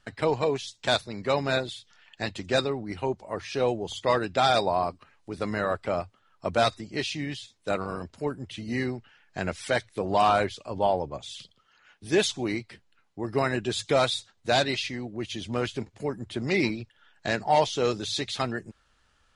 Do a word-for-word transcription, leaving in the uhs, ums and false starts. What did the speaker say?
my co-host, Kathleen Gomez, and together we hope our show will start a dialogue with America about the issues that are important to you and affect the lives of all of us. This week, we're going to discuss that issue which is most important to me and also the six hundred